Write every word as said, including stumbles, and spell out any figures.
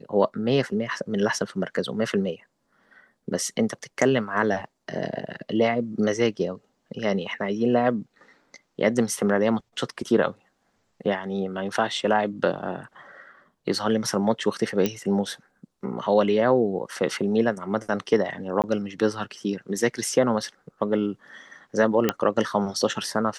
هو مية في المية من الأحسن في مركزه مية في المية. بس أنت بتتكلم على آه لاعب مزاجي أوي، يعني إحنا عايزين لاعب يقدم استمرارية ماتشات كتير أوي. يعني ما ينفعش لاعب آه يظهر لي مثلا ماتش واختفي بقية الموسم. هو لياو في, في الميلان عامة كده، يعني الراجل مش بيظهر كتير، مش زي كريستيانو مثلا. الراجل زي ما بقول لك راجل خمستاشر سنة